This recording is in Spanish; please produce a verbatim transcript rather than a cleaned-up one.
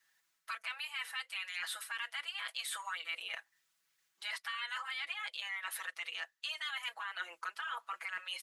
Porque mi jefe tiene su ferretería y su joyería. Yo estaba en la joyería y en la ferretería. Y de vez en cuando nos encontramos porque la,